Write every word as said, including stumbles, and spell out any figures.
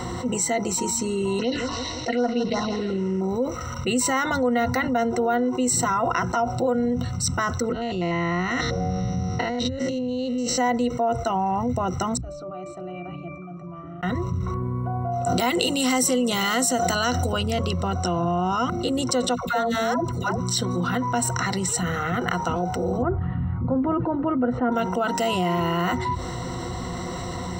bisa disisir terlebih dahulu. Bisa menggunakan bantuan pisau ataupun spatula ya. Lalu ini bisa dipotong, potong sesuai selera ya teman-teman. Dan ini hasilnya setelah kuenya dipotong. Ini cocok banget buat suguhan pas arisan ataupun kumpul-kumpul bersama keluarga ya.